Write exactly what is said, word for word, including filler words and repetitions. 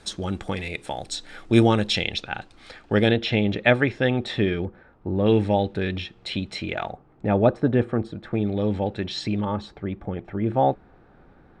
It's one point eight volts. We want to change that. We're going to change everything to low voltage T T L. Now, what's the difference between low voltage C MOS three point three volt